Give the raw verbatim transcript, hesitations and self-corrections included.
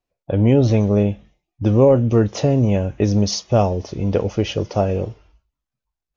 Amusingly, the word "Britannia" is misspelled in the official title.